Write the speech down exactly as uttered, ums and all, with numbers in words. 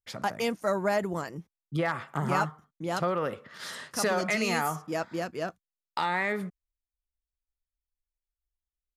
something. An infrared one. Yeah. Uh-huh. Yep. Yep. Totally. Couple so anyhow. Yep. Yep. Yep. I've